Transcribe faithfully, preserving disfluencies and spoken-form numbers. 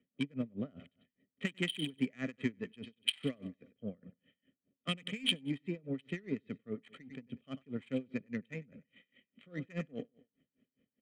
even on the left, take issue with the attitude that just shrugs at porn. On occasion, you see a more serious approach creep into popular shows and entertainment. For example,